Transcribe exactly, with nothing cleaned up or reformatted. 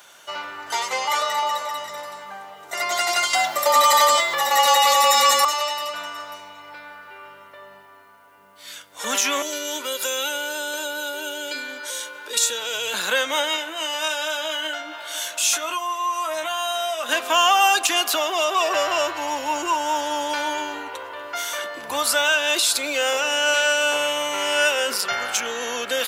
هجوم غم به شهر من شروع راه پاک تو بود، گذشتی از وجود